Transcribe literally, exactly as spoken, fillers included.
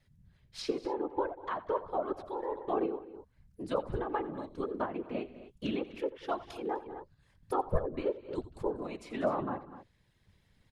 সেটার উপর এত খরচ করার পরেও যখন আমার নতুন বাড়িতে ইলেকট্রিক শক খেলাম তখন বেশ দুঃখ হয়েছিল আমার।